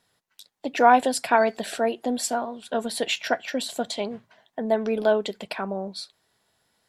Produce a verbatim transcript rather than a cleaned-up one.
The drivers carried the freight themselves over such treacherous footing and then reloaded the camels.